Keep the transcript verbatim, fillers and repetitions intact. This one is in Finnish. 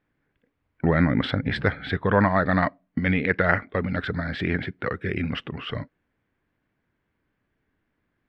luennoimassa niistä. Se korona-aikana meni etätoiminnaksi, mä en siihen sitten oikein innostunut. Se on